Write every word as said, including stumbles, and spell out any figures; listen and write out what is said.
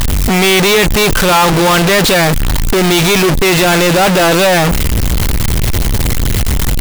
मेरी हट्टी खराब गुआंढै च ऐ ते मिगी लुट्टे जाने दा डर है।